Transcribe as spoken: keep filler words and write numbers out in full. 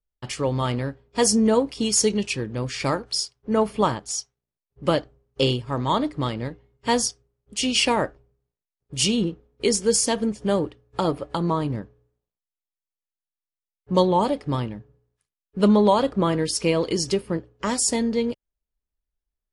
natural minor has no key signature, no sharps, no flats. But A harmonic minor has G sharp. G is the seventh note of a minor. Melodic minor. The melodic minor scale is different ascending